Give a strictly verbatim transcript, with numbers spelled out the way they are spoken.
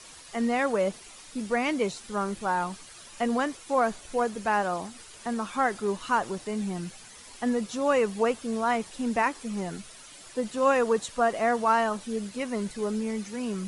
And therewith he brandished Thrungplow, and went forth toward the battle, and the heart grew hot within him, and the joy of waking life came back to him, the joy which but erewhile he had given to a mere dream.